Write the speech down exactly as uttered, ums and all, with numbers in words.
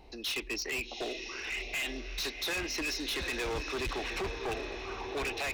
citizenship is equal, and to turn citizenship into a political football or to take